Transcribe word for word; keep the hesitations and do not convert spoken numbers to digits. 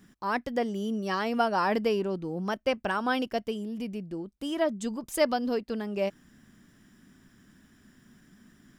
ಆಟದಲ್ಲಿ ನ್ಯಾಯವಾಗ್ ಆಡ್ದೇ ಇರೋದು ಮತ್ತೆ ಪ್ರಾಮಾಣಿಕತೆ ಇಲ್ದಿದ್ದಿದ್ದು ತೀರಾ ಜುಗುಪ್ಸೆ ಬಂದ್ಹೋಯ್ತು ನಂಗೆ.